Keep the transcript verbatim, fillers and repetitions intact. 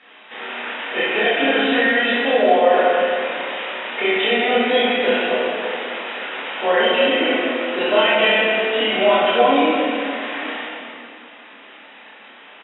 Executive Series four Continuous Ink System for H P, Design Kit T one twenty.